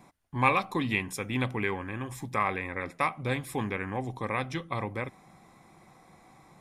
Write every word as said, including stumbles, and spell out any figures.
Ma l'accoglienza di Napoleone non fu tale in realtà da infondere nuovo coraggio a Roberto.